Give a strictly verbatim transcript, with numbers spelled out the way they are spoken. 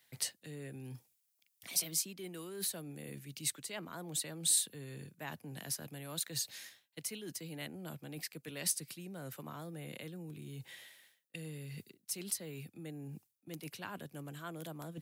Øhm, altså jeg vil sige, det er noget, som øh, vi diskuterer meget i museumsverdenen, øh, altså at man jo også skal have tillid til hinanden, og at man ikke skal belaste klimaet for meget med alle mulige øh, tiltag, men, men det er klart, at når man har noget, der er meget